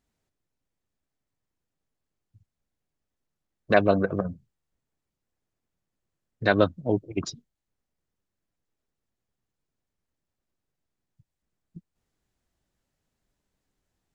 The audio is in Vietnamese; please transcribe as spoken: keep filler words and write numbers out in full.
Dạ vâng, dạ vâng. Dạ vâng, ok chị.